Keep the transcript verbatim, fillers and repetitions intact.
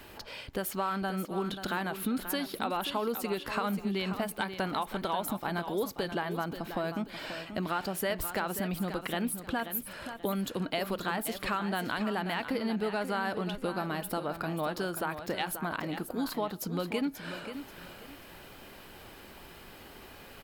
Das waren dann rund dreihundertfünfzig, aber Schaulustige konnten den Festakt dann auch von draußen auf einer Großbildleinwand verfolgen. Im Rathaus selbst gab es nämlich nur begrenzt Platz und um elf Uhr dreißig kam dann Angela Merkel in den Bürgersaal und Bürgermeister Wolfgang Nolte sagte erstmal einige Grußworte zum Beginn.